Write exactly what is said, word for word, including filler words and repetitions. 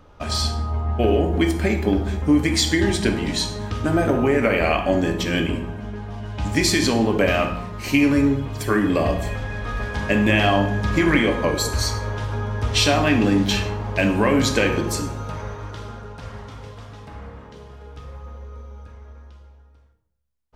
or with people who have experienced abuse, no matter where they are on their journey. This is all about healing through love. And now, here are your hosts, Charlene Lynch and Rose Davidson.